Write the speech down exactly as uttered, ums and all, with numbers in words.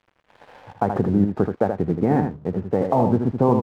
I could lose perspective again and to say, oh, this is so